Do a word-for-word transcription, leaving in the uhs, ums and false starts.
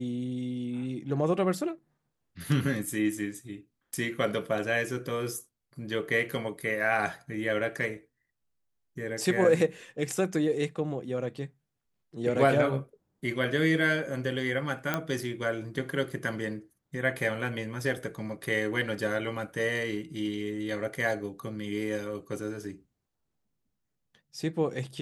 y lo mata otra persona. Sí, sí, sí. Sí, cuando pasa eso, todos, yo quedé como que, ah, ¿y ahora qué? ¿Y ahora Sí, qué pues, hago? exacto, y es como, ¿y ahora qué? ¿Y ahora qué Igual hago? no, igual yo hubiera, donde lo hubiera matado, pues igual yo creo que también hubiera quedado en las mismas, ¿cierto? Como que, bueno, ya lo maté y, y, y ahora qué hago con mi vida o cosas así. Sí, pues, es